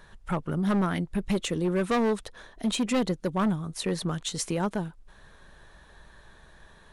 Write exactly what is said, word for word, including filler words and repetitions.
problem her mind perpetually revolved, and she dreaded the one answer as much as the other.